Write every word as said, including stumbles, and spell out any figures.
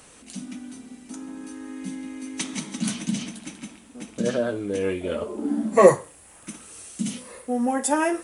And there you go. One more time.